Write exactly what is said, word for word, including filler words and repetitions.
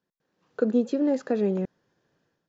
Когнитивное искажение